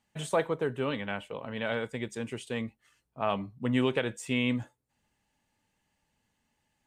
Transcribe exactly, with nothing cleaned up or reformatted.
I just like what they're doing in Nashville. I mean, I think it's interesting um, when you look at a team